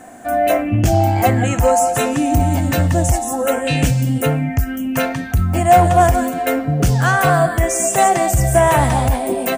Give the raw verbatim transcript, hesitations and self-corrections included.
and leave us feel this way. You know what? I'll be satisfied